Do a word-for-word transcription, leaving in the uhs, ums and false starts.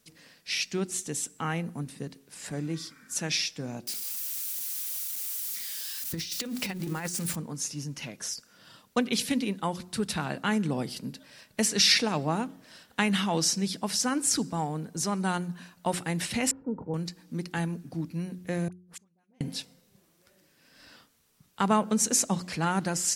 stürzt es ein und wird völlig zerstört. Bestimmt kennen die meisten von uns diesen Text. Und ich finde ihn auch total einleuchtend. Es ist schlauer, ein Haus nicht auf Sand zu bauen, sondern auf einen festen Grund mit einem guten äh, Fundament. Aber uns ist auch klar, dass